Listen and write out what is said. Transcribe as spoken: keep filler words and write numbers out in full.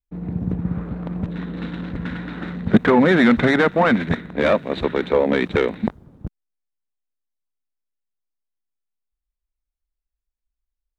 They told me they're going to take it up Wednesday. Yeah, that's what they told me, too.